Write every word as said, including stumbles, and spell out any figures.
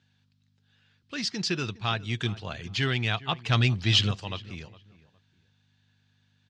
Please consider the part you can play during our upcoming Visionathon appeal.